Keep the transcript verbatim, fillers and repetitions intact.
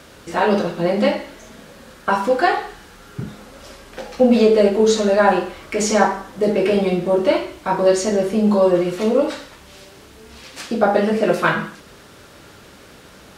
Algo transparente, azúcar, un billete de curso legal que sea de pequeño importe, a poder ser de cinco o de diez euros, y papel de celofán.